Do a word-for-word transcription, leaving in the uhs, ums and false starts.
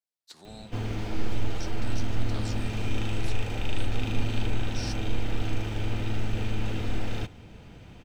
ствол, может даже продолжение. Я думаю,